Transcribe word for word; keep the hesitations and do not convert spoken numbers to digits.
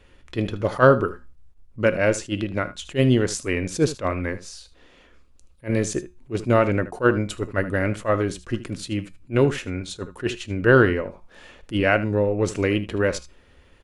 into the harbor, but as he did not strenuously insist on this, and as it was not in accordance with my grandfather's preconceived notions of Christian burial, the admiral was laid to rest